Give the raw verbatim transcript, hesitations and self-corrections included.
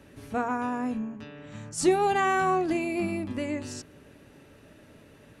Fine, soon I'll leave this